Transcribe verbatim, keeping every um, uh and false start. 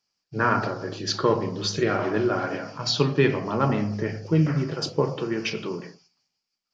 Nata per gli scopi industriali dell'area, assolveva malamente quelli di trasporto viaggiatori.